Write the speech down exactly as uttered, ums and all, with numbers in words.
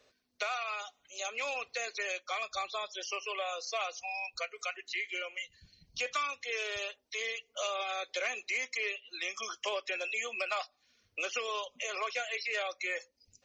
다 냠뇨 때에 강 강사스 소소라 사송 간두 간두 지게미 제탄게 데 트렌디게 링구 토테는 니우메나 그래서 로샤 에시아게